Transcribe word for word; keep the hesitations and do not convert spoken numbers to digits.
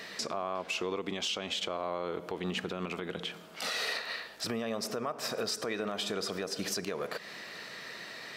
A przy odrobinie szczęścia powinniśmy ten mecz wygrać. Zmieniając temat, sto jedenaście resowiackich cegiełek.